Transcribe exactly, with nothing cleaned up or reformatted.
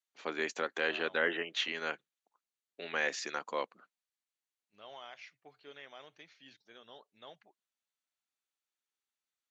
fazer a estratégia não. da Argentina com o Messi na Copa? Não acho, porque o Neymar não tem físico, entendeu? Não, não...